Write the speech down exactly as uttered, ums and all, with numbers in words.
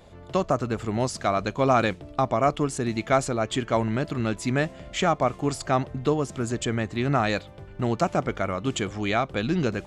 Tot atât de frumos ca la decolare. Aparatul se ridicase la circa un metru înălțime și a parcurs cam douăsprezece metri în aer. Noutatea pe care o aduce Vuia, pe lângă